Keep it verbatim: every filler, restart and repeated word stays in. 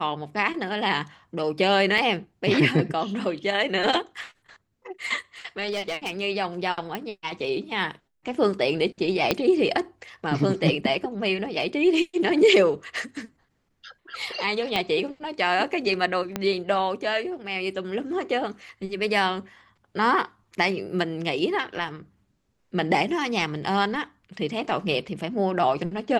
Còn một cái nữa là đồ chơi nữa em. Bây giờ còn đồ chơi nữa. Bây giờ chẳng hạn như vòng vòng ở nhà chị nha, cái phương tiện để chị giải trí thì ít, mà phương tiện để con Miu nó giải trí thì nó nhiều. Ai vô nhà chị cũng nói trời ơi cái gì mà đồ gì đồ chơi với con mèo gì tùm lum hết trơn. Thì bây giờ nó, tại vì mình nghĩ đó là mình để nó ở nhà mình ơn á thì thấy tội nghiệp thì phải mua đồ cho nó chơi